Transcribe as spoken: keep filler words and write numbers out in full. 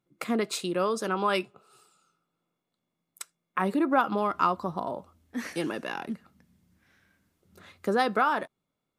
kind of Cheetos, and I'm like, I could have brought more alcohol in my bag. Because I brought